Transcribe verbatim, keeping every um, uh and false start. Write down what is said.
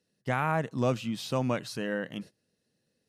God loves you so much, Sarah, and